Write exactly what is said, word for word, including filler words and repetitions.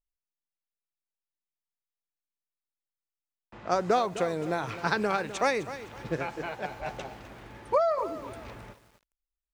I'm a dog trainer now. I know how to train. Woo!